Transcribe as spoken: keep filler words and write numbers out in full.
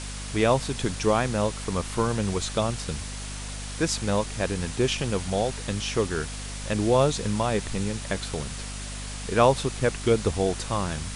We also took dry milk from a firm in Wisconsin. This milk had an addition of malt and sugar, and was, in my opinion, excellent. It also kept good the whole time.